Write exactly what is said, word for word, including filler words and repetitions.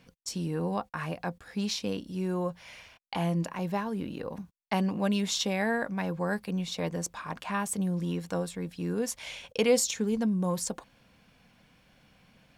to you. I appreciate you and I value you. And when you share my work and you share this podcast and you leave those reviews, it is truly the most supportive.